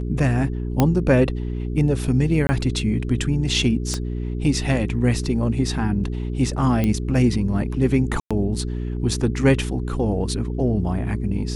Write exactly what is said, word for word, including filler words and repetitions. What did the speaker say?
There, on the bed, in the familiar attitude between the sheets, his head resting on his hand, his eyes blazing like living coals, was the dreadful cause of all my agonies.